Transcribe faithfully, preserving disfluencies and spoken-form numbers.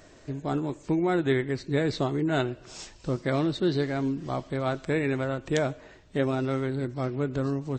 પાનમાં ફૂંક મારી દે કે જય સ્વામિનારાયણ. તો કહેવાનું શું છે કે આમ બાપે વાત કરીને બધા થયા એ માનવ ભાગવત ધર્મનું